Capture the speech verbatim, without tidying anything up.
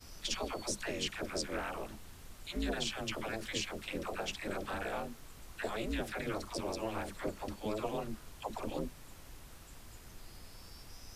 és csatlakozz te is kedvező áron. Ingyenesen csak a legfrissebb két adást éred már el, de ha ingyen feliratkozol az onlinekönyv pont hu oldalon, akkor ott